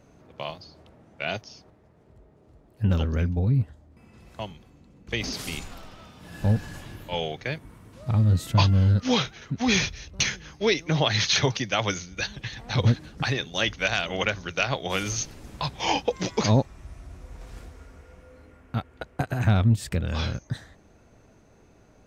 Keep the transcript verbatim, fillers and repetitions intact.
The boss. Bats. Another Come. red boy. Come. Face me. Oh. Oh, okay. I was trying oh, to... What? Wait, wait, no, I'm joking. That was... That, that was I didn't like that, or whatever that was. Oh. oh. Uh, I'm just gonna...